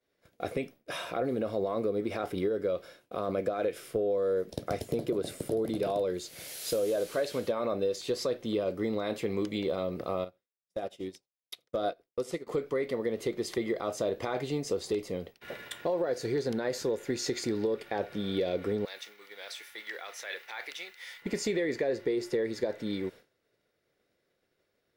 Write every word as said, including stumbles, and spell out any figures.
I think, I don't even know how long ago, maybe half a year ago, um, I got it for, I think it was forty dollars. So yeah, the price went down on this, just like the uh, Green Lantern movie um, uh, statues. But let's take a quick break and we're going to take this figure outside of packaging, so stay tuned. Alright, so here's a nice little three sixty look at the uh, Green Lantern Movie Master figure outside of packaging. You can see there he's got his base there, he's got the